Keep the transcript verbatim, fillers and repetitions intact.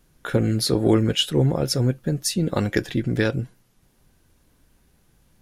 Können sowohl mit Strom als auch mit Benzin angetrieben werden.